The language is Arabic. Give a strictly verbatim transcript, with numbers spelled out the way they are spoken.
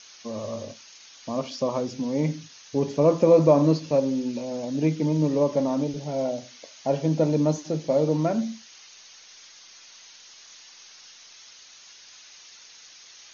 معرفش الصراحة اسمه ايه. واتفرجت برضه على النسخة الأمريكي منه اللي هو كان عاملها، عارف انت اللي مثل في ايرون مان؟